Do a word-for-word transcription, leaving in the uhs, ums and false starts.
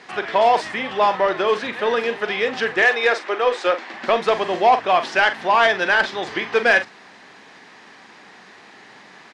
The call, Steve Lombardozzi filling in for the injured Danny Espinosa, comes up with a walk-off sac fly, and the Nationals beat the Mets.